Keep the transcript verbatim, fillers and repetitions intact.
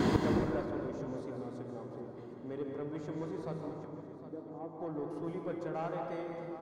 मेरे प्रभु यीशु मसीह सचमुच जब आपको लोग सूली पर चढ़ा रहे थे